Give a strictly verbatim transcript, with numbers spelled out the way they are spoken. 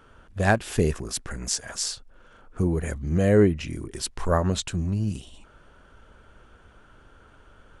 That faithless princess who would have married you is promised to me.